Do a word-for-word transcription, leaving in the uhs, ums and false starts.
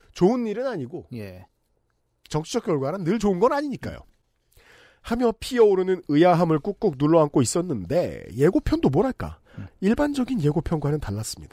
좋은 일은 아니고 예. 정치적 결과는 늘 좋은 건 아니니까요. 하며 피어오르는 의아함을 꾹꾹 눌러안고 있었는데 예고편도 뭐랄까 음. 일반적인 예고편과는 달랐습니다.